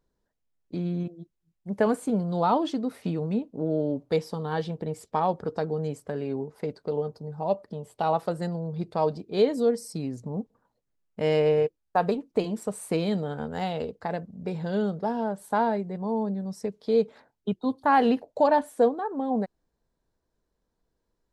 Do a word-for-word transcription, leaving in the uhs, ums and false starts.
E então, assim, no auge do filme, o personagem principal, o protagonista ali, o feito pelo Anthony Hopkins, está lá fazendo um ritual de exorcismo. É, tá bem tensa a cena, né? O cara berrando, ah, sai, demônio, não sei o quê. E tu tá ali com o coração na mão, né?